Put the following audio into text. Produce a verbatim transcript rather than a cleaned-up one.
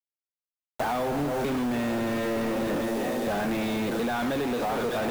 او ممكن يعني الاعمال اللي اتعرضت عليه